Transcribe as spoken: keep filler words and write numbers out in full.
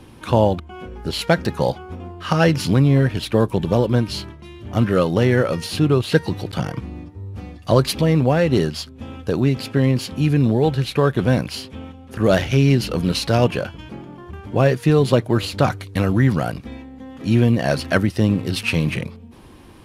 called The Spectacle, hides linear historical developments under a layer of pseudo-cyclical time. I'll explain why it is that we experience even world historic events through a haze of nostalgia, why it feels like we're stuck in a rerun, even as everything is changing.